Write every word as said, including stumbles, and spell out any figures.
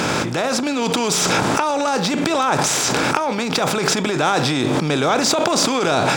dez minutos, aula de Pilates. Aumente a flexibilidade, melhore sua postura